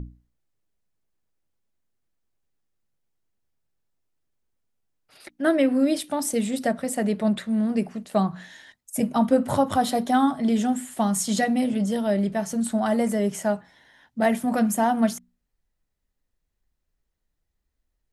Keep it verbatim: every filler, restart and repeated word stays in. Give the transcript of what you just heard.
Non, mais oui, oui, je pense que c'est juste après, ça dépend de tout le monde. Écoute, enfin, c'est un peu propre à chacun. Les gens, enfin, si jamais, je veux dire, les personnes sont à l'aise avec ça, bah elles font comme ça. Moi, je